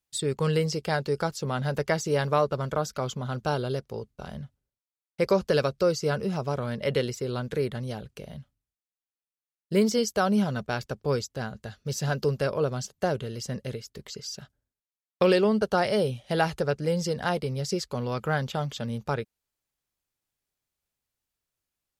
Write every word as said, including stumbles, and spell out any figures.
syi, kun Lindsay kääntyi katsomaan häntä käsiään valtavan raskausmahan päällä lepuuttaen. He kohtelevat toisiaan yhä varoen edellisillan riidan jälkeen. Lindsaystä on ihana päästä pois täältä, missä hän tuntee olevansa täydellisen eristyksissä. Oli lunta tai ei, he lähtevät Lindsayn äidin ja siskon luo Grand Junctioniin pari.